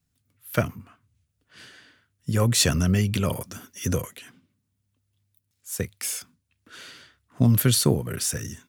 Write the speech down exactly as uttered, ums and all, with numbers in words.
fem. Jag känner mig glad idag. sex. Hon försover sig